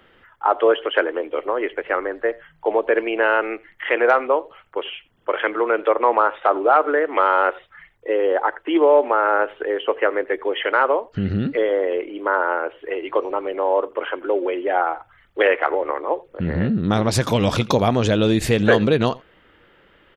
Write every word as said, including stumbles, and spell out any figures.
a todos estos elementos, ¿no? Y especialmente cómo terminan generando, pues, por ejemplo, un entorno más saludable, más eh, activo, más eh, socialmente cohesionado uh-huh. eh, y más eh, y con una menor, por ejemplo, huella huella de carbono, ¿no? Uh-huh. Eh, más más ecológico, vamos, ya lo dice el nombre, sí. ¿no?